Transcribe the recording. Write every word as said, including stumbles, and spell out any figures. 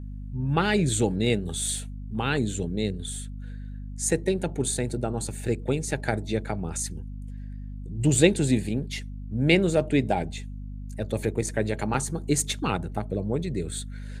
mais ou menos, mais ou menos, setenta por cento da nossa frequência cardíaca máxima. duzentos e vinte menos a tua idade. É a tua frequência cardíaca máxima estimada, tá? Pelo amor de Deus.